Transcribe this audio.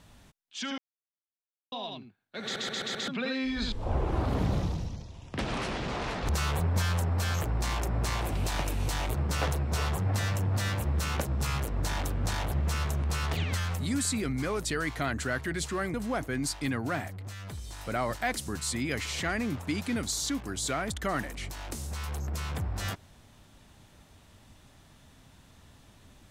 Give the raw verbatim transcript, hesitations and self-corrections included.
two, one, please. You see a military contractor destroying weapons in Iraq, but our experts see a shining beacon of supersized carnage.